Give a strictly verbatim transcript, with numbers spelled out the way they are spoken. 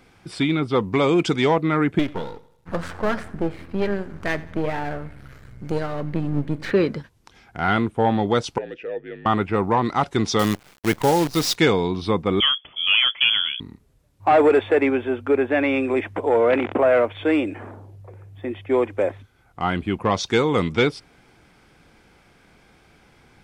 Seen as a blow to the ordinary people. Of course, they feel that they are, they are being betrayed. And former West Bromwich Albion manager Ron Atkinson recalls the skills of the... I would have said he was as good as any English or any player I've seen since George Best. I'm Hugh Crossgill, and this